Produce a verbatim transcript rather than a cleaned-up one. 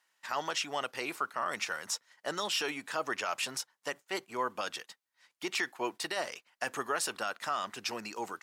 how much you want to pay for car insurance, and they'll show you coverage options that fit your budget. Get your quote today at Progressive dot com to join the over